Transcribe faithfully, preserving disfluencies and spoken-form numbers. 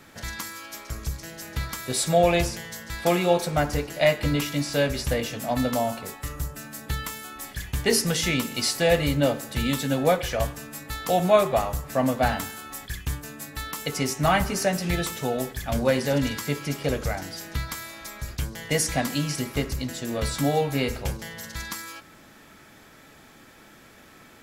The smallest, fully automatic air conditioning service station on the market. This machine is sturdy enough to use in a workshop or mobile from a van. It is ninety centimeters tall and weighs only fifty kilograms. This can easily fit into a small vehicle.